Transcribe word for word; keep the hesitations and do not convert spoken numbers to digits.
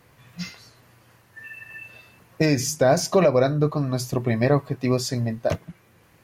Estás colaborando con nuestro primer objetivo segmental.